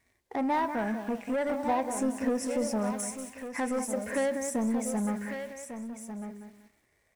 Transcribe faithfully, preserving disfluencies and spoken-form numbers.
Anapa, like the other Black Sea coast resorts, has a superb sunny summer.